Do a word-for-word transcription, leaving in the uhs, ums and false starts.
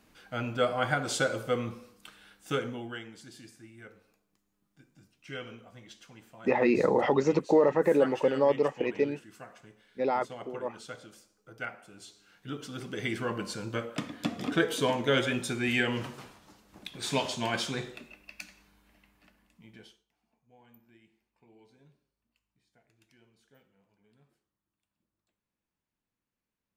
And uh, I had a set of um, thirty mil rings. This is the, uh, the, the German, I think it's twenty-five. دي حقيقة. وحجوزات الكورة فاكر لما كنا نقعد نروح فرقتين نلعب كورة. So I put in a set of adapters. It looks a little bit Heath Robinson, but it clips on, goes into the, um, the slots nicely. You just wind the claws in. It's back in the German scope now, oddly enough.